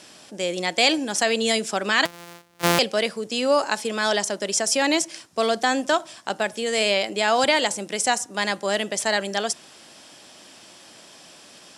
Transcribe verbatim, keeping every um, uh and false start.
de Dinatel nos ha venido a informar que el Poder Ejecutivo ha firmado las autorizaciones, por lo tanto, a partir de, de ahora las empresas van a poder empezar a brindarlos.